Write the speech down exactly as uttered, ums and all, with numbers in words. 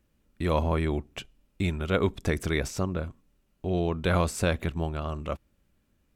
Jag har gjort inre upptäcktsresande och det har säkert många andra.